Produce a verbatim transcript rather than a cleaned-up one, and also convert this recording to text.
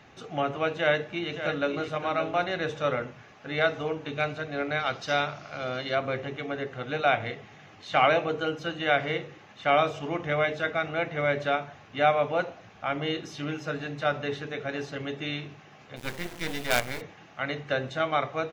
महत्त्वाचे आहेत की एक तर लग्न समारंभ आणि रेस्टॉरंट, तर या दोन ठिकाणचा निर्णय आजच्या या बैठकीमध्ये ठरलेला आहे। शाळेबद्दलचं जे आहे, शाळा सुरू ठेवायच्या का न ठेवायच्या याबाबत आम्ही सिव्हिल सर्जनच्या अध्यक्षतेखाली समिती गठीत केलेली आहे आणि त्यांच्या मार्फत